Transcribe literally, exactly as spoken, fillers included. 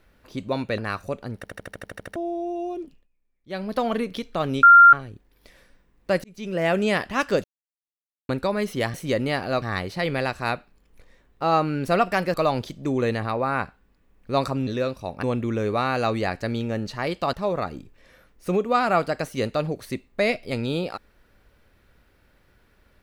คิดว่ามันเป็นอนาคตอันยังไม่ต้องรีบคิดตอนนี้ได้แต่จริงๆแล้วเนี่ยถ้าเกิดมันก็ไม่เสียเสียเนี่ยเราหายใช่ไหมล่ะครับอืมสำหรับการก็ลองคิดดูเลยนะฮะว่าลองคำนวณเรื่องของจำนวนดูเลยว่าเราอยากจะมีเงินใช้ตอนเท่าไหร่สมมุติว่าเราจะเกษียณตอนหกสิบเป๊ะอย่างนี้